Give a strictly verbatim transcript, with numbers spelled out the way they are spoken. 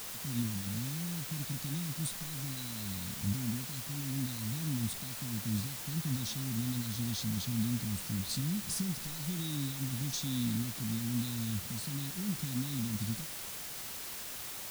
pentru cântărie am pus pagina Biblioteca acolo unde avem un spațiu utilizat pentru deșeuri de menajere și deșeuri din construcții. Sunt cazuri, am văzut și locurile unde persoane încă neidentificate